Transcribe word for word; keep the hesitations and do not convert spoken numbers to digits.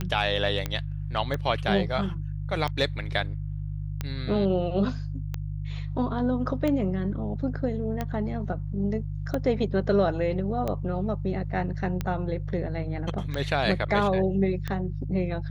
ใจอะไรอย่างเงี้ยน้องไม่พอใจโอ้ก็ค่ะก็รับเล็บเหมือนกันอืมโอ้อ๋ออารมณ์เขาเป็นอย่างนั้นอ๋อเพิ่งเคยรู้นะคะเนี่ยแบบนึกเข้าใจผิดมาตลอดเลยนึกว่าแบบน้องแบบมีอาการคันตามเล็บหรืออะไรเงี้ยแล้วแบบไม่ใช่มาเกาครับไม่ใช่ มีคันเองอะ